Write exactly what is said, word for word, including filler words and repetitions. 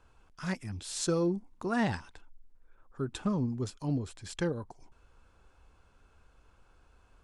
I am so glad." Her tone was almost hysterical.